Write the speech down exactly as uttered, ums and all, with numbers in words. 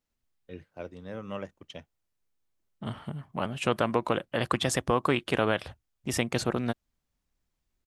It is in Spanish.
El jardinero no la escuché. Ajá. Bueno, yo tampoco la la escuché hace poco y quiero verla. Dicen que es sobre una